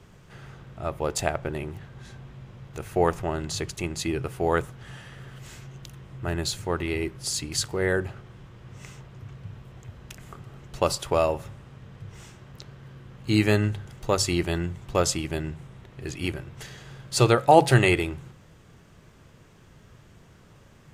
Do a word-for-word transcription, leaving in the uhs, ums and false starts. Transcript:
of what's happening. The fourth one, sixteen c to the fourth, minus forty-eight c squared, plus twelve. Even plus even plus even is even. So they're alternating